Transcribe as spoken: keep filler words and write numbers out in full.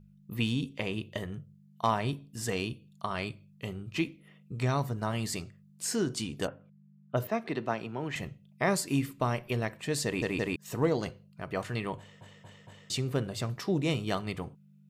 V A N I Z I N G galvanizing 刺激的 affected by emotion as if by electricity thrilling 啊，表示那种兴奋的像触电一样那种